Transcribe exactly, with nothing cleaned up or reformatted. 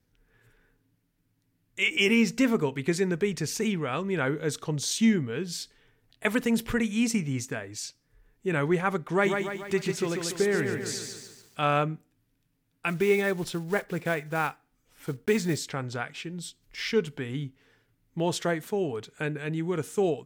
it, it is difficult because in the B two C realm, you know, as consumers, everything's pretty easy these days. You know, we have a great, great digital, digital experience. experience. Um, and being able to replicate that for business transactions should be more straightforward. And and you would have thought